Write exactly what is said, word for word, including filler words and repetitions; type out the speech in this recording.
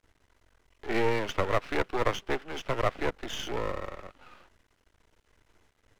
ε, στα γραφεία του ερασιτέχνη, στα γραφεία της, ε,